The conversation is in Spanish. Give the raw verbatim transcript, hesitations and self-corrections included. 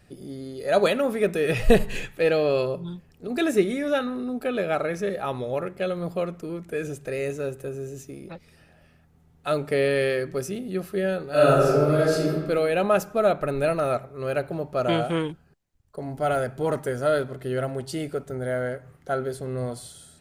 Y era bueno, fíjate, pero Ujú. nunca le seguí, o sea, nu- nunca le agarré ese amor que a lo mejor tú te desestresas, te haces así. Aunque, pues sí, yo fui a, a natación era chico, pero era más para aprender a nadar, no era como para, Ujú. como para deporte, ¿sabes? Porque yo era muy chico, tendría tal vez unos